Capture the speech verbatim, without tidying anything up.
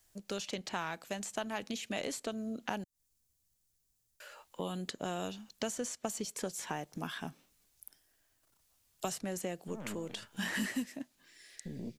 durch den Tag. Wenn es dann halt nicht mehr ist, dann an. Und äh, das ist, was ich zurzeit mache. Was mir sehr gut hm. tut.